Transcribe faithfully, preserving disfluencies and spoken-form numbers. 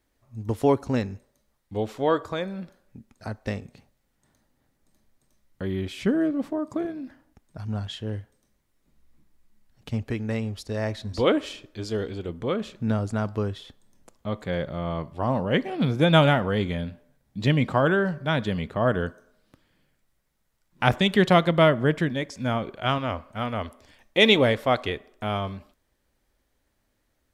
Before Clinton. Before Clinton? I think. Are you sure it's before Clinton? I'm not sure. I can't pick names to actions. Bush? Is there? Is it a Bush? No, it's not Bush. Okay. Uh, Ronald Reagan? No, not Reagan. Jimmy Carter? Not Jimmy Carter. I think you're talking about Richard Nixon. No, I don't know. I don't know. Anyway, fuck it. Um,